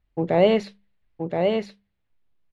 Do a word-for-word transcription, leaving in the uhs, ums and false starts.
Punta de eso, punta de eso.